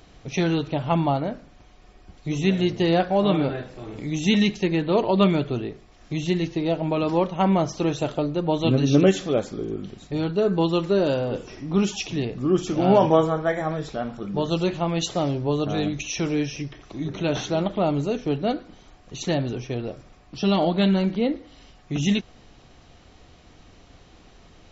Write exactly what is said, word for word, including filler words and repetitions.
o'sha yerda o'tgan hammani yuz ellikta yaqin odam yuz elliktaga doğru odam yotdi. yuz elliktaga yaqin bola bordi, hammasi stroysa qildi, bozorda ishlaydi. Nima ish qilasizlar yo'lda? Bu yerda bozorda guruchchilik. Guruchchilik, umuman bozordagi hamma ishlarni qilamiz. Bozordagi hamma ishni qilamiz. Bozorga yuk tushirish, yuklash ishlarini qilamiz, shu yerdan ishlaymiz o'sha yerda. O'shalarni olgandan keyin yuz ellik